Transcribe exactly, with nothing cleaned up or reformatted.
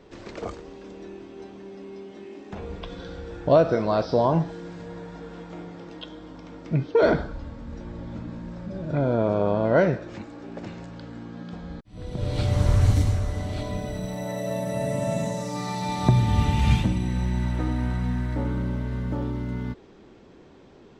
Well, that didn't last long. uh, Alright.